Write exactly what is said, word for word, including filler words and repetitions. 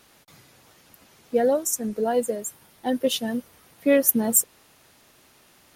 Yellow symbolizes ambition, fierceness.